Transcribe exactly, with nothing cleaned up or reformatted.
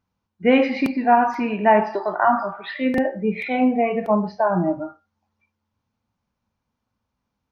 Deze situatie leidt tot een aantal verschillen die geen reden van bestaan hebben.